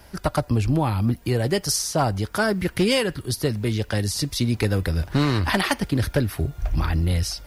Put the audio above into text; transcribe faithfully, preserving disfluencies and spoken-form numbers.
التقت مجموعه من الايرادات الصادقه بقياده الاستاذ باجي قائد السبسي كذا وكذا. مم. احنا حتى كي نختلفوا مع الناس